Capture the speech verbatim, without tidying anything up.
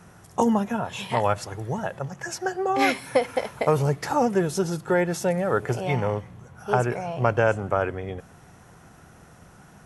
oh my gosh. Yeah. My wife's like, what? I'm like, that's Matt Maher. I was like, oh, this is the greatest thing ever. Because, yeah, you know, I did, my dad invited me, you know.